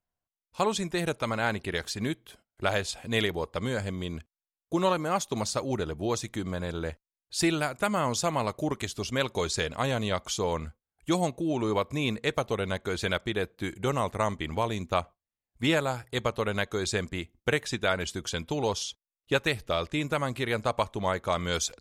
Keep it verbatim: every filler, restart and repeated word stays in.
Halusin tehdä tämän äänikirjaksi nyt, lähes neljä vuotta myöhemmin, kun olemme astumassa uudelle vuosikymmenelle, sillä tämä on samalla kurkistus melkoiseen ajanjaksoon, johon kuuluivat niin epätodennäköisenä pidetty Donald Trumpin valinta, vielä epätodennäköisempi Brexit-äänestyksen tulos, ja tehtailtiin tämän kirjan tapahtuma-aikaan myös